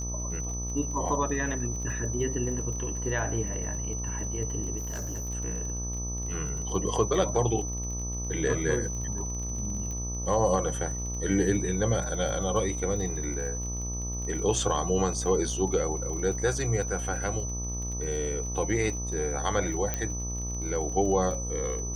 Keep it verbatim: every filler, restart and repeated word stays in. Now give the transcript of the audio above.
دي تعتبر يعني من التحديات اللي انت كنت قلت لي عليها، يعني ايه التحديات اللي بتقابلك في مم. خد خد بالك برضو ال ال الجواز؟ اه انا فاهم ال ال انما انا انا رايي كمان ان ال- الاسره عموما سواء الزوجه او الاولاد لازم يتفهموا آه، طبيعه آه، عمل الواحد لو هو آه،